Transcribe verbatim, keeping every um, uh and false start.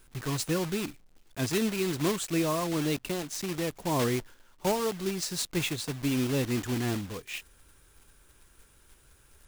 because they'll be, as Indians mostly are when they can't see their quarry, horribly suspicious of being led into an ambush.